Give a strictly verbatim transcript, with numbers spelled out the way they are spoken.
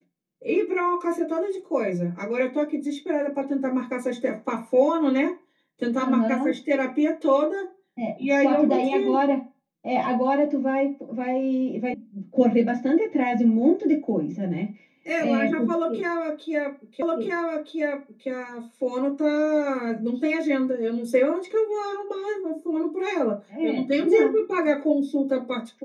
E para uma cacetada de coisa. Agora eu tô aqui desesperada para tentar marcar essas te... pra fono, né? Tentar marcar Aham. essas terapias todas. É, E aí só que eu vou daí te. agora, é, agora tu vai, vai, vai correr bastante atrás de um monte de coisa, né? É, lá É, já falou que porque a, que a, que falou que a, que a, que a fono tá, não tem agenda. Eu não sei onde que eu vou arrumar a fono para ela. Eu não é, tenho dinheiro não. para pagar consulta particular.